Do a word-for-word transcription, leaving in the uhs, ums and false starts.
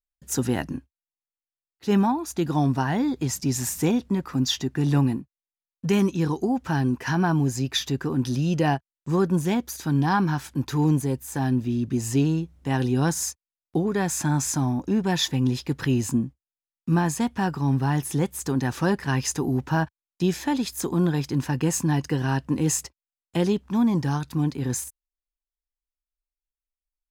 zu werden. Clémence de Grandval ist dieses seltene Kunststück gelungen. Denn ihre Opern, Kammermusikstücke und Lieder wurden selbst von namhaften Tonsetzern wie Bizet, Berlioz oder Saint-Saëns überschwänglich gepriesen. Mazeppa Grandvals letzte und erfolgreichste Oper, die völlig zu Unrecht in Vergessenheit geraten ist, erlebt nun in Dortmund ihres